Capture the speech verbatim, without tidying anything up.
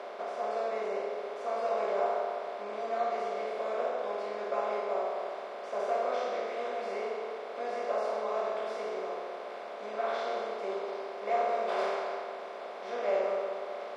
sans un baiser, sans un regard, minant des idées folles dont il ne parlait pas. Sa sacoche de cuir usée pesait à son bras de tous ses livres. Il marchait voûté, l'air de Dieu. Je l'aime.